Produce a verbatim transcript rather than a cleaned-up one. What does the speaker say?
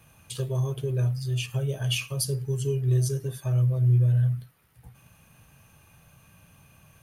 اشتباهات و لغزشهای اشخاص بزرگ لذت فراوان میبرند.